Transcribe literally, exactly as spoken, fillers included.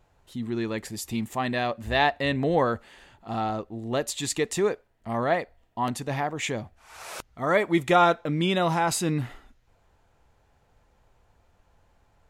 he really likes this team. Find out that and more. Uh, let's just get to it. All right, on to the Haber Show. All right, we've got Amin Elhassan